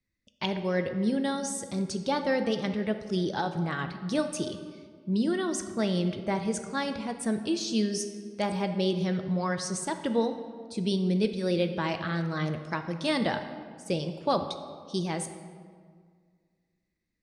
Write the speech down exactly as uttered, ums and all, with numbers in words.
Edward Munoz, and together they entered a plea of not guilty. Munoz claimed that his client had some issues that had made him more susceptible to being manipulated by online propaganda, saying, quote, he has